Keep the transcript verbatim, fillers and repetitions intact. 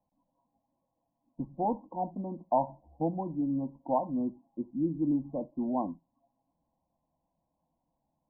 The fourth component of homogeneous coordinates is usually set to one.